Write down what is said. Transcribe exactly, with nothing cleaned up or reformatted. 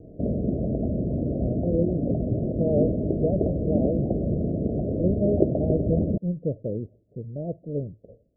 Interface to MacLink.